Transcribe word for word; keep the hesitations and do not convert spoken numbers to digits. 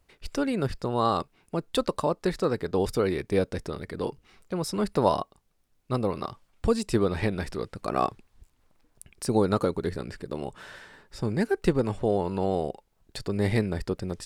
一人の人は、まあ、ちょっと変わってる人だけど、オーストラリアで出会った人なんだけど、でもその人はなんだろうな、ポジティブな変な人だったからすごい仲良くできたんですけども、そのネガティブな方のちょっとね変な人ってなって